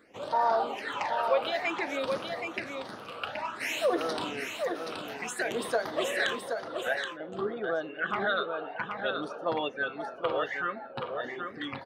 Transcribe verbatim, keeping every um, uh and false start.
Um, what do you think of you? What do you think of you? Restart, restart, restart, restart. Rerun, rerun. Gusto mo, gusto mo. Mushroom? Mushroom?